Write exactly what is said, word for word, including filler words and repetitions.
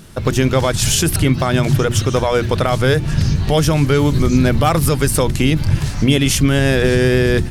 Podziękować wszystkim paniom, które przygotowały potrawy. Poziom był bardzo wysoki. Mieliśmy